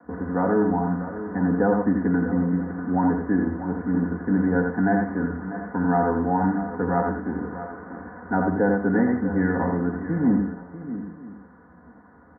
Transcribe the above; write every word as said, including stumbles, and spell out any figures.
which is router one, and the Delphi is going to be one to two, which means it's going to be our connection from router one to router two. Now the destination here are the receiving